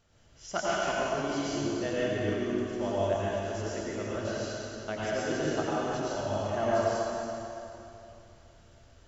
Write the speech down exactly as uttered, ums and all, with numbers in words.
Such opportunities would then be used for benefit-specific purposes, like services for outreach or health.